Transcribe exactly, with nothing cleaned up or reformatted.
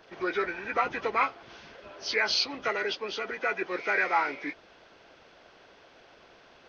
i due giorni di dibattito, ma si è assunta la responsabilità di portare avanti